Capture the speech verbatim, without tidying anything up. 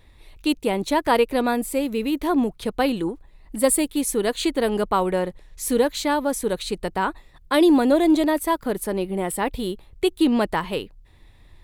की त्यांच्या कार्यक्रमांचे विविध मुख्य पैलू, जसे की सुरक्षित रंगपावडर, सुरक्षा व सुरक्षितता आणि मनोरंजनाचा खर्च निघण्यासाठी ती किंमत आहे.